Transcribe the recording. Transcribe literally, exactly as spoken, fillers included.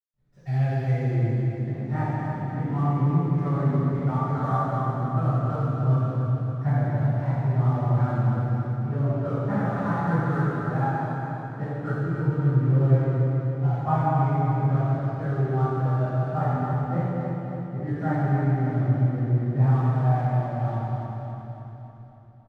As a attack on the showing Doctor Arkham kind of attacking all around, you know, so kind of a hybrid version of that. It's for people who enjoy uh, fighting games but don't necessarily want a, a fighting stick. If you're trying to maybe, you know, keep it down, back, all down.